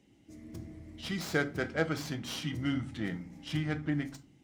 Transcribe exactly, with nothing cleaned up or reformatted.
She said that ever since she moved in, she had been ex-